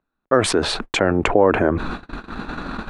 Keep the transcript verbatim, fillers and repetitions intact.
Ursus turned toward him.